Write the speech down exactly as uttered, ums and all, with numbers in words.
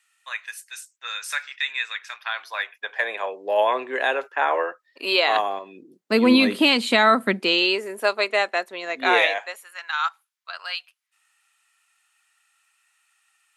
like this this the sucky thing is like sometimes like depending how long you're out of power. Yeah. Um, like when you, you like, can't shower for days and stuff like that, that's when you're like, all yeah. right, this is enough. But like